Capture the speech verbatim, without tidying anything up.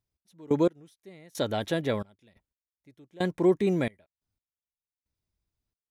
तेच बरोबर नुस्तें सदांच्या जेवणांतलें. तितूंतल्यान प्रोटीन मेळटा.